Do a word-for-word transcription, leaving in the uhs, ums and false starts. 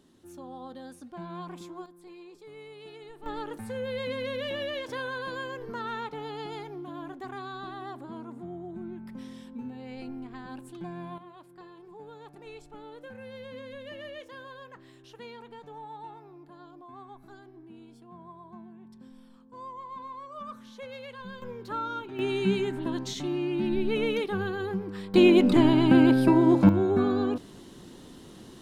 So des Barsch wird sich überziehen, med en erdrever wolk. Mein Herz läuft, kein Hut mich bedrüten, schwer Gedanken machen mich alt. Och, schieden, ta ivlet schieden, die Däch